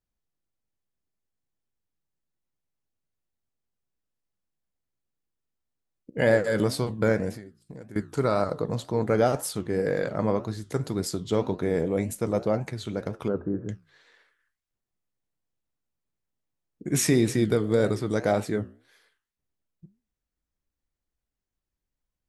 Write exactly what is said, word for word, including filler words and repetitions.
Eh, lo so bene, sì. Addirittura conosco un ragazzo che amava così tanto questo gioco che lo ha installato anche sulla calcolatrice. Sì, sì, davvero, sulla Casio.